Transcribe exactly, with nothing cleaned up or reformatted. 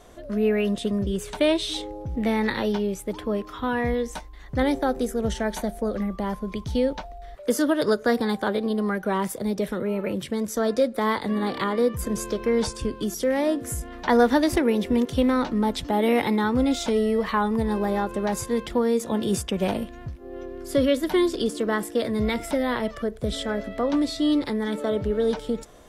rearranging these fish. Then I used the toy cars. Then I thought these little sharks that float in her bath would be cute. This is what it looked like, and I thought it needed more grass and a different rearrangement, so I did that, and then I added some stickers to Easter eggs. I love how this arrangement came out much better, and now I'm going to show you how I'm going to lay out the rest of the toys on Easter Day. So here's the finished Easter basket, and then next to that I put the shark bubble machine, and then I thought it'd be really cute